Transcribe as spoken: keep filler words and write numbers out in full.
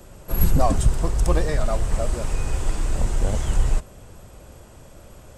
No, just put, put it here and I'll help you. Okay.